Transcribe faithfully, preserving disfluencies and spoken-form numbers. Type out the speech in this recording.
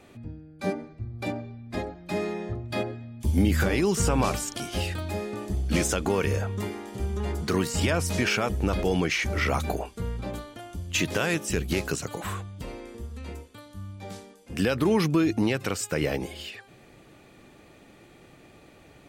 Михаил Самарский. Лесогорье. Друзья спешат на помощь Жаку. Читает Сергей Казаков. Для дружбы нет расстояний.